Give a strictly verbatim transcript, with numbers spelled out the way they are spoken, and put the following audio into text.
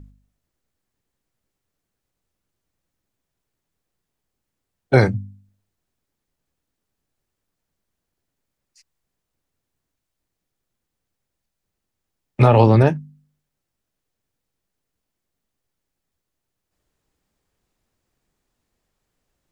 うん。なるほどね。